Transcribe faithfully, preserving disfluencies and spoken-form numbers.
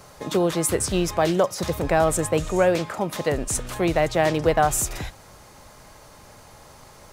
Saint George's that's used by lots of different girls as they grow in confidence through their journey with us.